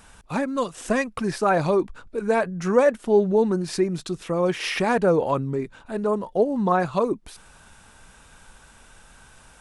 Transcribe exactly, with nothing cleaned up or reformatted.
I am not thankless, I hope, but that dreadful woman seems to throw a shadow on me and on all my hopes.